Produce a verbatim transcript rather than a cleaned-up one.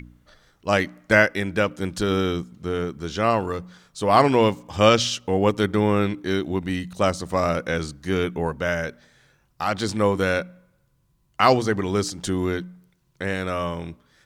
like that in depth into the the genre. So I don't know if Hush or what they're doing it would be classified as good or bad. I just know that I was able to listen to it, and um,